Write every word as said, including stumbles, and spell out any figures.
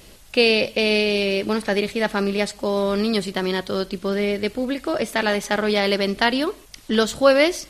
que eh, bueno, está dirigida a familias con niños y también a todo tipo de, de público. Esta la desarrolla El Eventario los jueves